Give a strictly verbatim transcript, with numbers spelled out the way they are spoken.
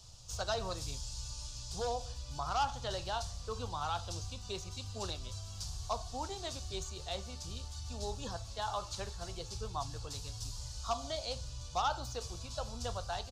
सगाई हो रही थी, वो महाराष्ट्र चले गया क्योंकि महाराष्ट्र में उसकी पेशी थी पुणे में, और पुणे में भी पेशी ऐसी थी कि वो भी हत्या और छेड़खानी जैसी कोई मामले को लेकर थी। हमने एक बात उससे पूछी तब उन्होंने बताया कि